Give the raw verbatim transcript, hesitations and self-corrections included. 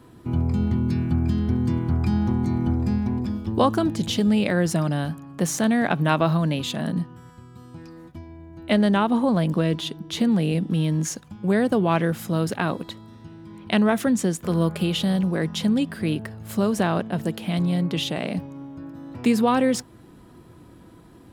Welcome to Chinle, Arizona, the center of Navajo Nation. In the Navajo language, Chinle means where the water flows out, and references the location where Chinle Creek flows out of the Canyon de Chelly. These waters